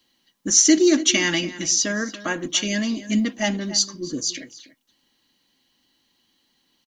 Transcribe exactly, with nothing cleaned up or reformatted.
The City of Channing is served by the Channing Independent School District.